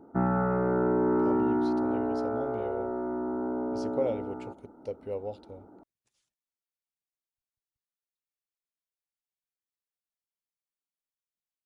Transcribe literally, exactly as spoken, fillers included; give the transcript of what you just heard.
Permis ou si t'en as eu récemment, mais euh, c'est quoi là les voitures que t'as pu avoir toi?